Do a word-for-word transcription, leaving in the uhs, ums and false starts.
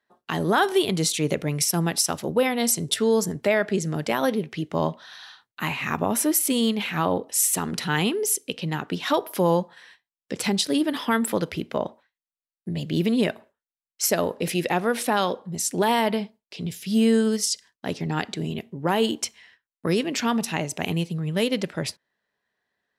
I love the industry that brings so much self-awareness and tools and therapies and modality to people, I have also seen how sometimes it cannot be helpful, potentially even harmful to people, maybe even you. So if you've ever felt misled, confused, like you're not doing it right, or even traumatized by anything related to personal